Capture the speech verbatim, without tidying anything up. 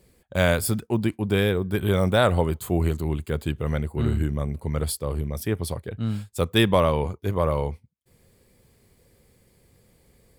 Eh, så, och det, och det, och det, redan där har vi två helt olika typer av människor mm. och hur man kommer rösta och hur man ser på saker. Mm. Så att det är bara att, det är bara att